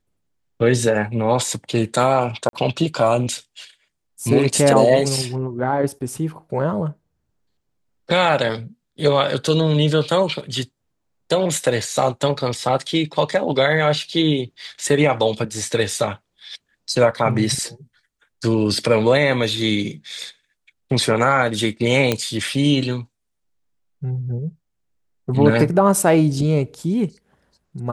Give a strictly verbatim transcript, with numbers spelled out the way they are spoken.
Pois é, nossa, porque tá, tá complicado. Você Muito quer algum, estresse. algum lugar específico com ela? Cara, eu, eu tô num nível tão, de tão estressado, tão cansado, que qualquer lugar eu acho que seria bom pra desestressar, tirar a cabeça Uhum. dos problemas de funcionário, de cliente, de filho, Uhum. Eu vou ter que né? dar uma saidinha aqui,